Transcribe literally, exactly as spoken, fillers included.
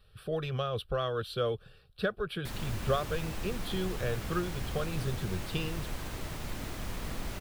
forty miles per hour. So temperatures keep dropping into and through the twenties, into the teens.